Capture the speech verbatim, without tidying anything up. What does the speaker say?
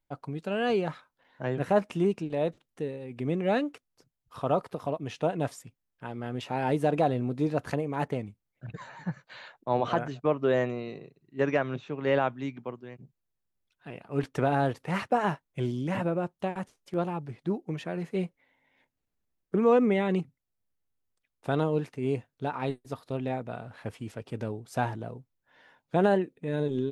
الكمبيوتر ريح. ايوه. دخلت ليك لعبت جيمين رانك، خرجت خلاص مش طايق نفسي، يعني مش عايز ارجع للمدير اتخانق معاه تاني. هو ما حدش برضه يعني يرجع من الشغل يلعب ليج برضه يعني. يعني قلت بقى ارتاح بقى اللعبة بقى بتاعتي والعب بهدوء ومش عارف ايه. المهم يعني، فانا قلت ايه، لا عايز اختار لعبة خفيفة كده وسهلة و... فانا ال- يعني